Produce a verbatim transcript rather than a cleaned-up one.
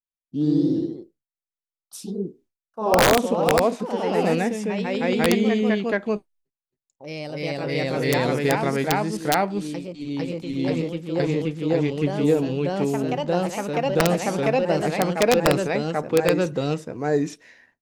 E sim, posso, posso, claro, né? Aí, aí, aí, o que acontece? Ela veio através dos escravos e a gente via muito dança, achava que era dança, achava que era dança, achava que era dança, né? Capoeira era dança, mas